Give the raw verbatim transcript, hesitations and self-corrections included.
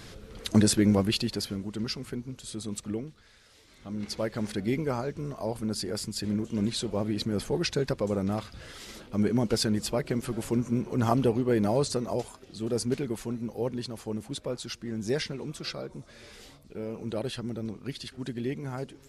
Und deswegen war wichtig, dass wir eine gute Mischung finden. Das ist uns gelungen. Haben einen Zweikampf dagegen gehalten, auch wenn es die ersten zehn Minuten noch nicht so war, wie ich mir das vorgestellt habe. Aber danach haben wir immer besser in die Zweikämpfe gefunden und haben darüber hinaus dann auch so das Mittel gefunden, ordentlich nach vorne Fußball zu spielen, sehr schnell umzuschalten. Und dadurch haben wir dann richtig gute Gelegenheit,